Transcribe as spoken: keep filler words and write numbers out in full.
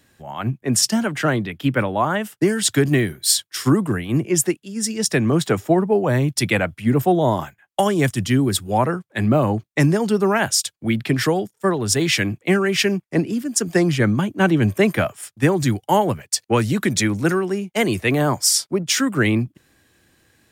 on, instead of trying to keep it alive, there's good news. TruGreen is the easiest and most affordable way to get a beautiful lawn. All you have to do is water and mow, and they'll do the rest. Weed control, fertilization, aeration, and even some things you might not even think of. They'll do all of it, while you can do literally anything else. With TruGreen,